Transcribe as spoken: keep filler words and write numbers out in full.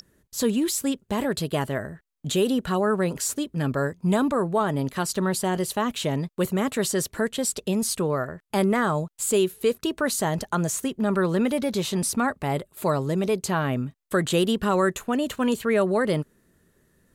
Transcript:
so you sleep better together. J D Power ranks Sleep Number number one in customer satisfaction with mattresses purchased in-store. And now, save fifty percent on the Sleep Number Limited Edition Smart Bed for a limited time. For J D Power twenty twenty-three award in